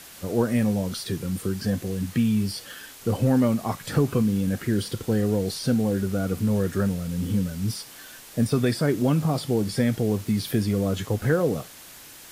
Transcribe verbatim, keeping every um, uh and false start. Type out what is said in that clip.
or analogs to them. For example, in bees, the hormone octopamine appears to play a role similar to that of noradrenaline in humans. And so they cite one possible example of these physiological parallels.